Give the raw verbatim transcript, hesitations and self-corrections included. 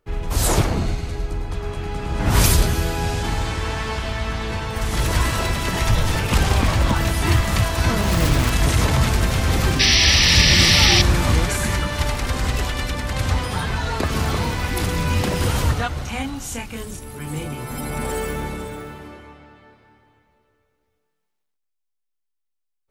Ten seconds remaining.